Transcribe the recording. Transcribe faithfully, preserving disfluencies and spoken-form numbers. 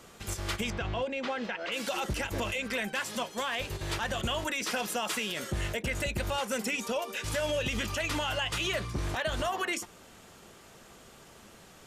He's the only one that ain't got a cap for England, that's not right. I don't know what these clubs are seeing. It can take a thousand T-talk, still won't leave his trademark like Ian. I don't know what these...